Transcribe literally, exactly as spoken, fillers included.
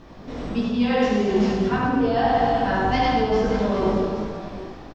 Be here to come here. Uh, thank you.